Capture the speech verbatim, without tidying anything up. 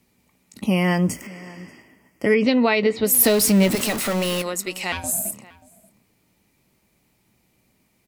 And the reason why this was so significant for me was because